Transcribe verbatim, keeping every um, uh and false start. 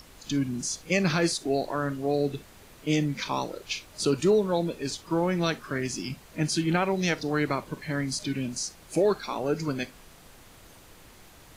students in high school are enrolled in college. So dual enrollment is growing like crazy. And so you not only have to worry about preparing students for college when they